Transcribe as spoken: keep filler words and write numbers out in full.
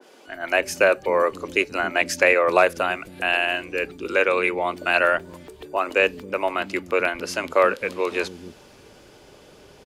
in the next step or completed in the next day or lifetime, and it literally won't matter one bit. The moment you put in the SIM card, it will just